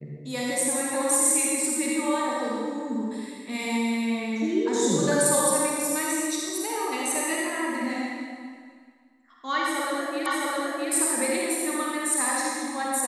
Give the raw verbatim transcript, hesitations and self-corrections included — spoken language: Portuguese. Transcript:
E a questão é que ela se sente superior a todo mundo, eh, Sim. ajuda só os amigos mais íntimos dela, essa é a verdade, né. Ó, e falando nisso falando nisso, acabei de receber uma mensagem aqui no WhatsApp